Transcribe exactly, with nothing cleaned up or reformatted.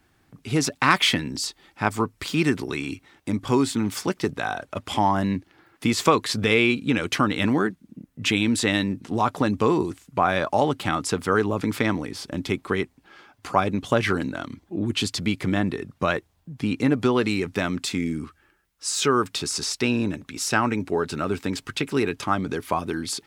His actions have repeatedly imposed and inflicted that upon these folks. They, you know, turn inward. James and Lachlan both, by all accounts, have very loving families and take great pride and pleasure in them, which is to be commended. But the inability of them to serve, to sustain, and be sounding boards and other things, particularly at a time of their father's